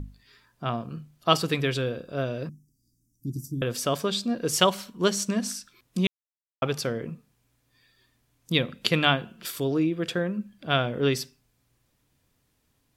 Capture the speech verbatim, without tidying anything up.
Um, I also think there's a, a, a bit of selflessness, a selflessness. You know, hobbits are, you know, cannot fully return, uh, or at least